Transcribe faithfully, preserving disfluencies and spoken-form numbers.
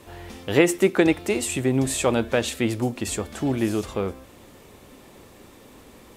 Restez connectés, suivez-nous sur notre page Facebook et sur tous les autres